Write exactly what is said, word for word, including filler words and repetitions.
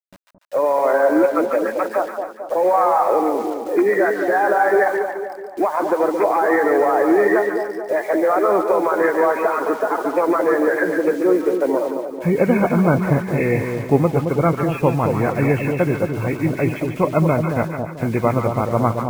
marka waa iyaga jaalaya waxa dabargo'ayna waa iyaga xildhibaanada Soomaaliyeed waa shacabka shacabka Soomaaliyeed xisbiga dadweynaha Soomaaliya hay'adaha ammaanka ee xukuumadda federaalka Soomaaliya ayaa shaqadeeda tahay in ay sugto ammaanka xildhibaanada baarlamaanka